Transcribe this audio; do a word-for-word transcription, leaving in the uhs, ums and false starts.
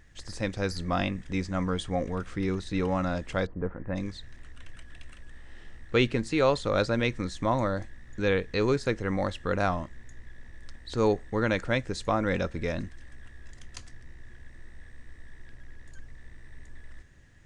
it's the same size as mine, these numbers won't work for you, so you'll want to try some different things. But you can see also, as I make them smaller, that it looks like they're more spread out. So we're going to crank the spawn rate up again.